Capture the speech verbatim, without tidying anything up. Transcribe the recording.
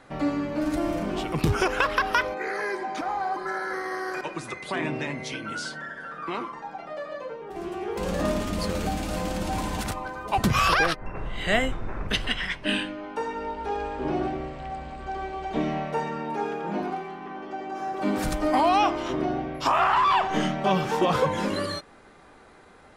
What was the plan then, genius? Huh? Okay. Hey. Oh! Oh, fuck.